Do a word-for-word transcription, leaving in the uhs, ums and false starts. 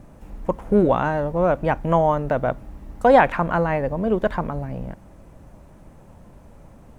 ปวดหัวแล้วก็แบบอยากนอนแต่แบบก็อยากทำอะไรแต่ก็ไม่รู้จะทำอะไรอ่ะ